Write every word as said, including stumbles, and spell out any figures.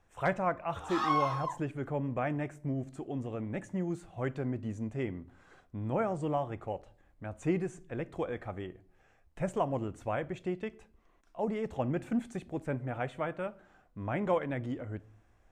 Freitag, achtzehn Uhr, herzlich willkommen bei Next Move zu unseren Next News, heute mit diesen Themen. Neuer Solarrekord, Mercedes Elektro-L K W, Tesla Model zwei bestätigt, Audi e-tron mit fünfzig Prozent mehr Reichweite, Maingau Energie erhöht